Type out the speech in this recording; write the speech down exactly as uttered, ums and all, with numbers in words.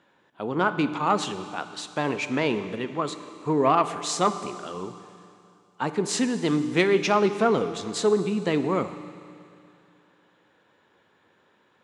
I will not be positive about the Spanish Main, but it was hurrah for something, oh. I considered them very jolly fellows, and so indeed they were.